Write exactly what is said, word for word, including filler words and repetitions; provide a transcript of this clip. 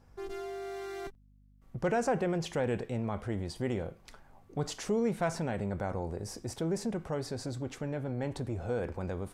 But as I demonstrated in my previous video, what's truly fascinating about all this is to listen to processes which were never meant to be heard when they were